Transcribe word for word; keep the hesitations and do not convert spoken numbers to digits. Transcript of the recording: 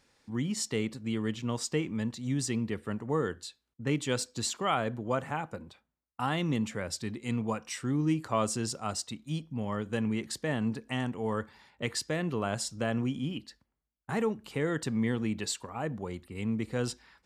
restate the original statement using different words. They just describe what happened. I'm interested in what truly causes us to eat more than we expend and or expend less than we eat. I don't care to merely describe weight gain because